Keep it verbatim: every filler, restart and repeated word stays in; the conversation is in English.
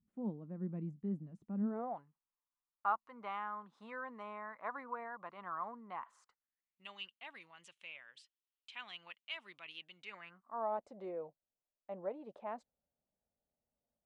full of everybody's business but her own. Up and down, here and there, everywhere but in her own nest. Knowing everyone's affairs, telling what everybody had been doing or ought to do, and ready to cast